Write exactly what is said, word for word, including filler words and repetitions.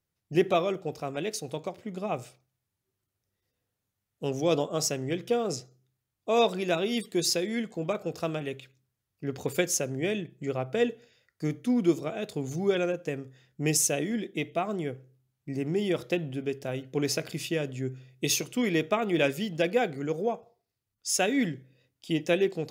Les paroles contre Amalek sont encore plus graves. On voit dans un Samuel quinze. « Or, il arrive que Saül combat contre Amalek. Le prophète Samuel lui rappelle que tout devra être voué à l'anathème, mais Saül épargne les meilleures têtes de bétail pour les sacrifier à Dieu, et surtout il épargne la vie d'Agag, le roi. Saül, qui est allé contre